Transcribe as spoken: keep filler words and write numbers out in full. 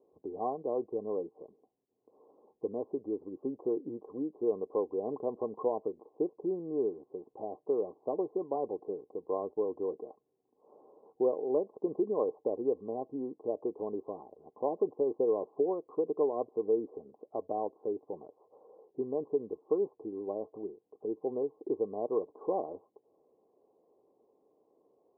beyond our generation. The messages we feature each week here on the program come from Crawford's fifteen years as pastor of Fellowship Bible Church of Roswell, Georgia. Well, let's continue our study of Matthew chapter twenty-five. Crawford says there are four critical observations about faithfulness. He mentioned the first two last week. Faithfulness is a matter of trust,